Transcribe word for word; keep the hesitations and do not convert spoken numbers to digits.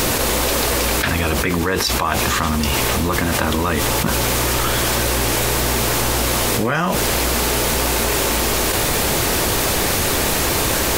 And I got a big red spot in front of me. I'm looking at that light. Well,